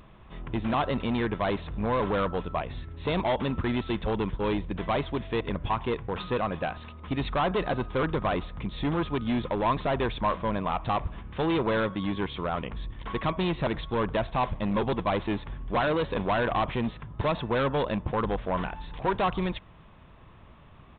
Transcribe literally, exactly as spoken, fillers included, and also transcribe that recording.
is not an in-ear device nor a wearable device. Sam Altman previously told employees the device would fit in a pocket or sit on a desk. He described it as a third device consumers would use alongside their smartphone and laptop, fully aware of the user's surroundings. The companies have explored desktop and mobile devices, wireless and wired options, plus wearable and portable formats. Court documents